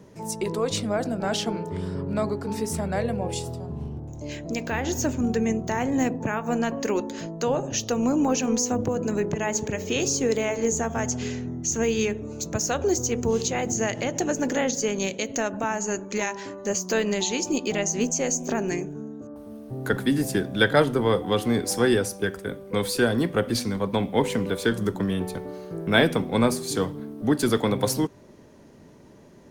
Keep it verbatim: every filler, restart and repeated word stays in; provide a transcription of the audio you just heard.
Это очень важно в нашем многоконфессиональном обществе. Мне кажется, фундаментальное право на труд. То, что мы можем свободно выбирать профессию, реализовать свои способности и получать за это вознаграждение. Это база для достойной жизни и развития страны. Как видите, для каждого важны свои аспекты, но все они прописаны в одном общем для всех документе. На этом у нас все. Будьте законопослушны.